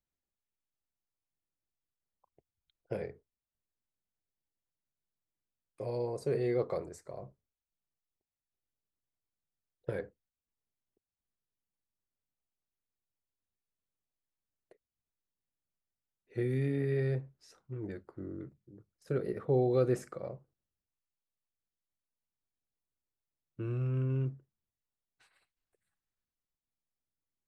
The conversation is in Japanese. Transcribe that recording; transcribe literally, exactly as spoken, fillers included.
はい。ああ、それ映画館ですか？はい。へえ、さんびゃく。それ、え邦画ですか？うーん。